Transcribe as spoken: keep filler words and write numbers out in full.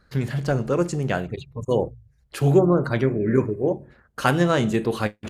이 살짝은 떨어지는 게 아닐까 싶어서 조금은 가격을 올려보고 가능한 이제 또 가격